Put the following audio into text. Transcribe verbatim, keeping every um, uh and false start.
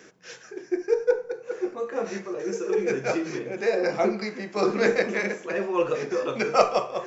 What kind of people are you serving in the gym, man? They're hungry people, man. Saliva all got into all of them.